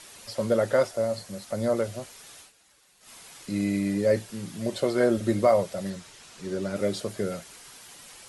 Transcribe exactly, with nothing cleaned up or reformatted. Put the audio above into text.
son de la casa, son españoles, ¿no? Y hay muchos del Bilbao también, y de la Real Sociedad.